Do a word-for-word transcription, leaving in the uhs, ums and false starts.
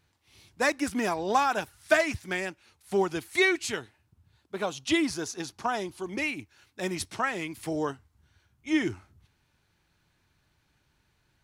That gives me a lot of faith, man, for the future. Because Jesus is praying for me, and he's praying for you.